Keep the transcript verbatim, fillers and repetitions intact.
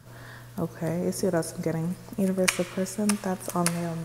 Okay, you see what else I'm getting? Universal person, that's on the um,